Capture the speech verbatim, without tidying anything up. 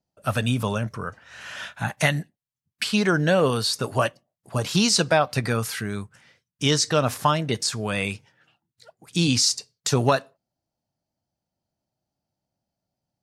of an evil emperor. Uh, and Peter knows that what, what he's about to go through is going to find its way east to what